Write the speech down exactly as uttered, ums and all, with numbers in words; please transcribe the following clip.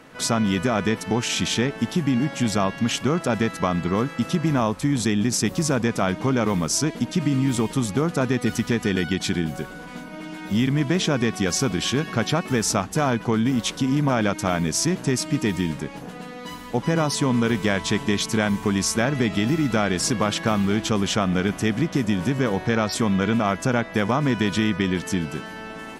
doksan yedi adet boş şişe, iki bin üç yüz altmış dört adet bandrol, iki bin altı yüz elli sekiz adet alkol aroması, iki bin yüz otuz dört adet etiket ele geçirildi. yirmi beş adet yasa dışı, kaçak ve sahte alkollü içki imalathanesi tespit edildi. Operasyonları gerçekleştiren polisler ve Gelir İdaresi Başkanlığı çalışanları tebrik edildi ve operasyonların artarak devam edeceği belirtildi.